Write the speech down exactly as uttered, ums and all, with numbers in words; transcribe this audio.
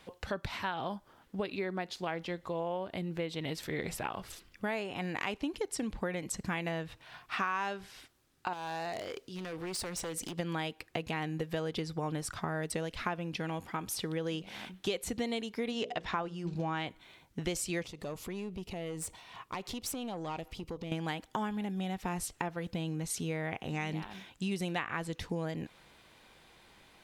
propel what your much larger goal and vision is for yourself. Right. And I think it's important to kind of have uh, you know, resources, even like, again, the Village's wellness cards, or like having journal prompts to really get to the nitty gritty of how you want this year to go for you. Because I keep seeing a lot of people being like, oh, I'm going to manifest everything this year, and yeah. using that as a tool. And